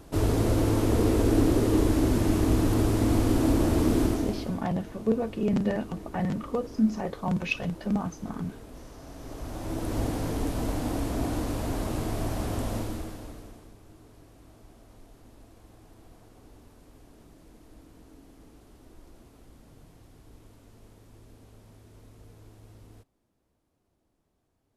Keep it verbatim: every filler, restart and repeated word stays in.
Sich um eine vorübergehende, auf einen kurzen Zeitraum beschränkte Maßnahme.